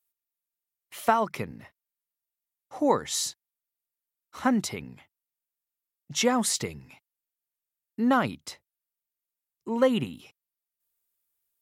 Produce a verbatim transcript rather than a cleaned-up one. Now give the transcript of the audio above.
falcon, horse, hunting, jousting, knight, lady.